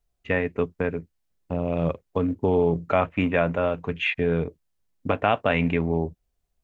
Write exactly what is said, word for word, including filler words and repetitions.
जाए तो फिर अ, उनको काफी ज्यादा कुछ बता पाएंगे वो।